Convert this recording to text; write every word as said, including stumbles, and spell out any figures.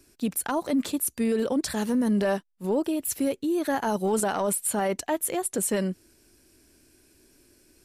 Gibt's auch in Kitzbühel und Travemünde. Wo geht's für Ihre Arosa-Auszeit als erstes hin?